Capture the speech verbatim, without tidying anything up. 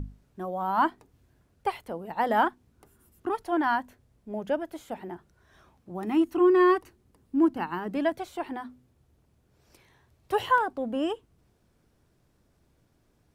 نواة تحتوي على بروتونات موجبة الشحنة ونيترونات متعادلة الشحنة، تحاط